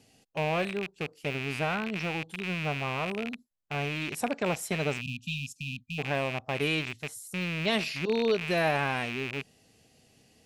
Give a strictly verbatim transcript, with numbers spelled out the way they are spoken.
Olho o que eu quero usar, jogo tudo dentro da mala. Aí, sabe aquela cena das bonitinhas que empurra ela na parede e faz assim: "Me ajuda!" E eu vou